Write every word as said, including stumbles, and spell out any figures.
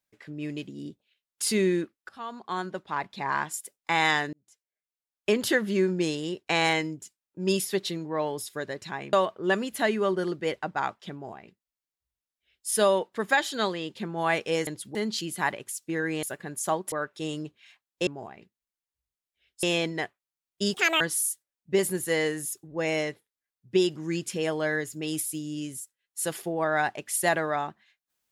community to come on the podcast and interview me and me switching roles for the time. So let me tell you a little bit about Kemoy. So professionally, Kemoy is, since she's had experience as a consultant working in Kemoy in e-commerce businesses with big retailers, Macy's, Sephora, et cetera.